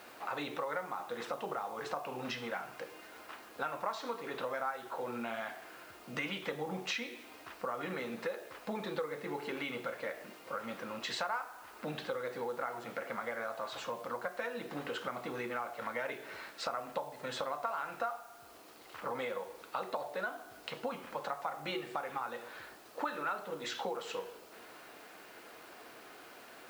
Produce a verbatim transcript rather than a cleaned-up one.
avevi programmato, eri stato bravo, eri stato lungimirante. L'anno prossimo ti ritroverai con De Vite Bonucci, probabilmente, punto interrogativo Chiellini perché probabilmente non ci sarà, punto interrogativo Dragusin perché magari è dato al Sassuolo per Locatelli, punto esclamativo di Miral che magari sarà un top difensore all'Atalanta, Romero al Tottenham, che poi potrà far bene, fare male, quello è un altro discorso.